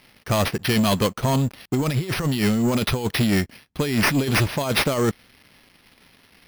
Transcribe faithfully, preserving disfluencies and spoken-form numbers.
cast at gmail dot com. We want to hear from you and we want to talk to you. Please leave us a five-star review.